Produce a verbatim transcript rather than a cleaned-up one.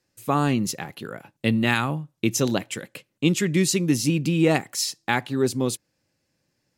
finds Acura. And now it's electric. Introducing the Z D X, Acura's most